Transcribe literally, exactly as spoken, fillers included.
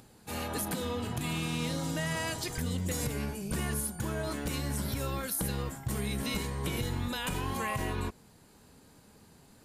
It's gonna be a magical day. This world is yours, so breathe it in, my friend.